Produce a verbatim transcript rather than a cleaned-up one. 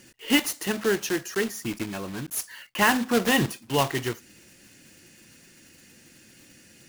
hit temperature trace heating elements can prevent blockage of